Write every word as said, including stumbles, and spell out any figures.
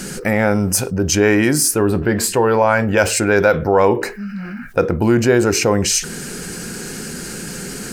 and the Jays. There was a big storyline yesterday that broke mm-hmm. that the Blue Jays are showing sh-